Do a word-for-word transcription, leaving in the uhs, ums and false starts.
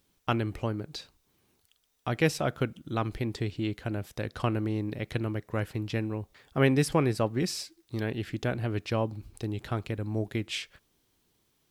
unemployment. I guess I could lump into here kind of the economy and economic growth in general. I mean, this one is obvious. You know, if you don't have a job, then you can't get a mortgage.